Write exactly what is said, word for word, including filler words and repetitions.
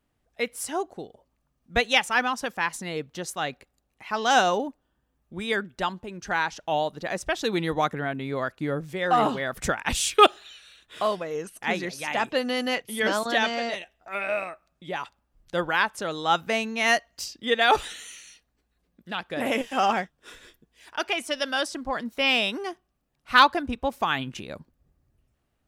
It's so cool. But yes, I'm also fascinated. Just like, hello, we are dumping trash all the time. Especially when you're walking around New York, you're very oh. aware of trash. Always. Because you're aye, stepping aye. in it, you're smelling stepping it. it. Uh, yeah. The rats are loving it, you know? Not good. They are. Okay, so the most important thing, how can people find you?